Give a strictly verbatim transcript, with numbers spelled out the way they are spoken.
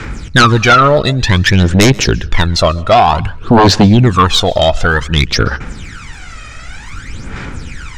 Now, the general intention of nature depends on God, who is the universal author of nature.